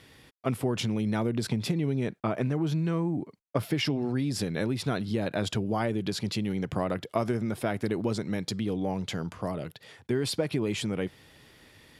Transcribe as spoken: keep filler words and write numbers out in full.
unfortunately, now they're discontinuing it, uh, and there was no official reason, at least not yet, as to why they're discontinuing the product, other than the fact that it wasn't meant to be a long-term product. There is speculation that I